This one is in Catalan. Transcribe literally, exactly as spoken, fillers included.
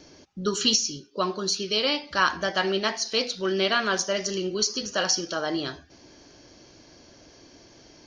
D'ofici, quan considere que determinats fets vulneren els drets lingüístics de la ciutadania.